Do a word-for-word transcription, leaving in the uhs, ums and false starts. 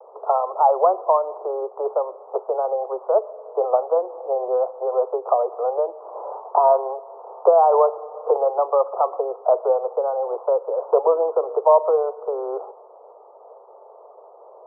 Um, I went on to do some machine learning research in London, in University College London, and there I worked in a number of companies as a machine learning researcher. So moving from developer to